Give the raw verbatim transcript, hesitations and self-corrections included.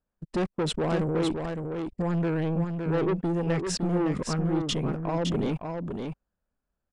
Dick was wide awake, wide awake, wondering, wondering what would be the next move on reaching Albany. Albany.